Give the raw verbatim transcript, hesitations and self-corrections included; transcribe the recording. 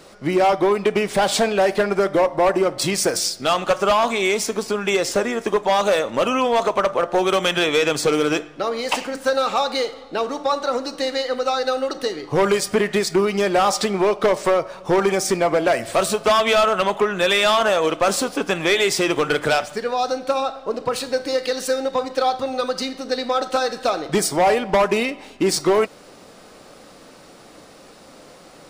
We are going to be fashioned like unto the body of Jesus. நாம் கர்த்தராகிய இயேசு கிறிஸ்துவினுடைய சரீரத்துக்கு ஒப்பாக மறுரூபமாக்கப்பட போகிறோம் என்று வேதம் சொல்கிறது. ನಾವು ಯೇಸು ಕ್ರಿಸ್ತನ ಹಾಗೆ ನಾವು ರೂಪಾಂತರ ಹೊಂದುತ್ತೇವೆ ಎಂಬುದಾಗಿ ನಾವು ನೋಡುತ್ತೇವೆ. Holy Spirit is doing a lasting work of uh, holiness in our life. ಪರಿಶುದ್ಧ ಆವಿಯಾನವರು ನಮக்குள் நிலையான ஒரு பரிசுத்தத்தின் வேலையை செய்து கொண்டிருக்கிறார். ಸ್ಥಿರವಾದಂತ ಒಂದು ಪರಿಶುದ್ಧತೆಯ ಕೆಲಸವನ್ನು ಪವಿತ್ರ ಆತ್ಮನು ನಮ್ಮ ಜೀವಿತದಲ್ಲಿ ಮಾಡುತ್ತಾ ಇರುತ್ತಾನೆ. This vile body is going